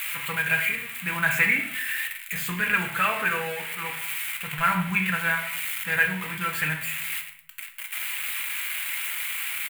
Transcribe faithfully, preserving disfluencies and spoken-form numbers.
cortometraje de una serie. Es súper rebuscado, pero lo, lo tomaron muy bien, o sea, de verdad que es un capítulo excelente.